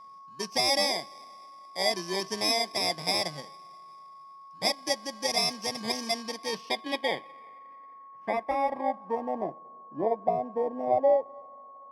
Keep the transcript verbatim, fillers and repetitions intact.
विचार और योजनाओं का आधार है। भव्य दिव्य राम जन्मभूमि मंदिर के स्वप्न को साकार रूप देने में योगदान देने वाले